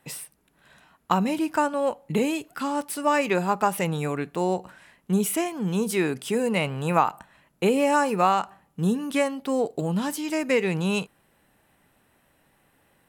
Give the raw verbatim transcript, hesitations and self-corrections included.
です。アメリカのレイ・カーツワイル博士によると、にせんにじゅうきゅうねんには エーアイ は人間と同じレベルに